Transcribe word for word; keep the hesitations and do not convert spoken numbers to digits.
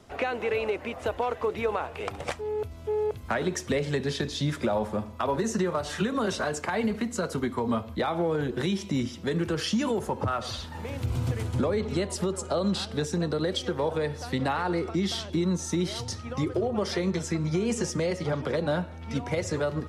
Kandireine Pizza Porco Diomake. Heiligsblechle, das ist jetzt schiefgelaufen. Aber wisst ihr, was schlimmer ist, als keine Pizza zu bekommen? Jawohl, richtig, wenn du das Giro verpasst. Leute, jetzt wird's ernst. Wir sind in der letzten Woche. Das Finale ist in Sicht. Die Oberschenkel sind Jesusmäßig am Brennen. Die Pässe werden